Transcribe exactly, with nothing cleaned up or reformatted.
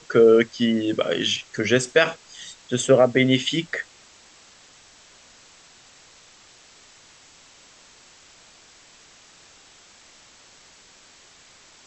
que, qui, bah, j- que j'espère te sera bénéfique.